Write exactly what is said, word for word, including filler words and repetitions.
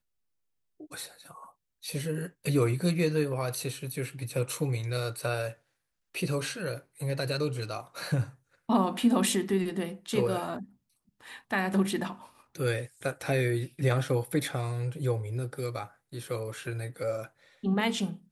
我想想啊，其实有一个乐队的话，其实就是比较出名的，在披头士，应该大家都知道。哦，披头士，对对对，这对个大家都知道。对，他他有两首非常有名的歌吧，一首是那个 Imagine。